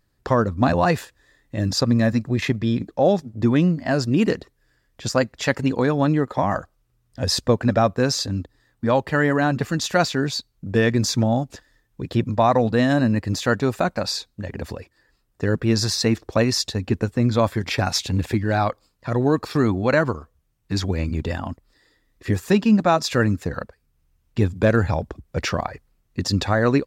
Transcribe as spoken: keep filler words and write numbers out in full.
part of my life and something I think we should be all doing as needed, just like checking the oil on your car. I've spoken about this, and we all carry around different stressors, big and small. We keep them bottled in, and it can start to affect us negatively. Therapy is a safe place to get the things off your chest and to figure out how to work through whatever is weighing you down. If you're thinking about starting therapy, give BetterHelp a try. It's entirely